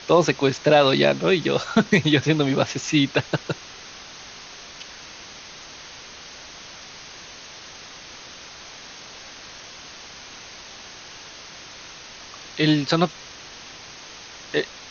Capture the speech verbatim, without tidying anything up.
todo secuestrado ya, ¿no? Y yo, yo haciendo mi basecita. El Son of, eh,